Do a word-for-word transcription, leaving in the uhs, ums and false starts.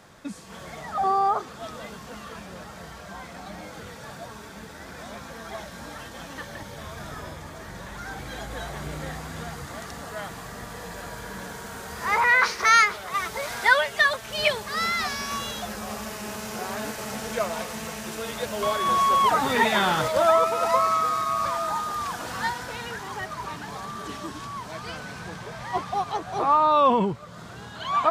Oh. That was so cute. You'll be all right. Just when you get in the water, you'll slip. Oh, yeah. Oh!